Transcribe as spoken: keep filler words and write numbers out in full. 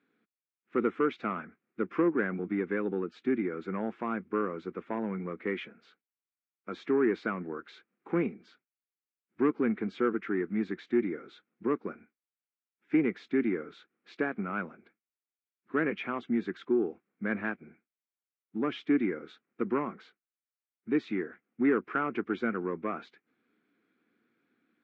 For the first time, the program will be available at studios in all five boroughs at the following locations: Astoria Soundworks, Queens; Brooklyn Conservatory of Music Studios, Brooklyn; Phoenix Studios, Staten Island; Greenwich House Music School, Manhattan; Lush Studios, the Bronx. This year, we are proud to present a robust